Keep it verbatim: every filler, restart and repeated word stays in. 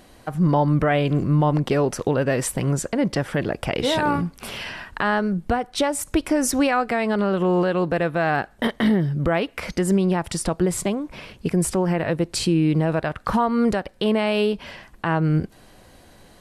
Of mom brain, mom guilt, all of those things in a different location. Yeah. Um, but just because we are going on a little little bit of a break doesn't mean you have to stop listening. You can still head over to nova dot com dot n a. Um,